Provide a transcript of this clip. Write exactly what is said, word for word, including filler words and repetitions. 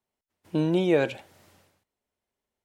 Ner.